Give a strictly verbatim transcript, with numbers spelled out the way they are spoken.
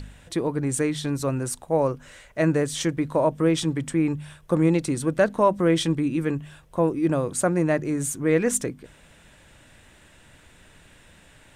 to organizations on this call, and there should be cooperation between communities. Would that cooperation be even, co- you know, something that is realistic?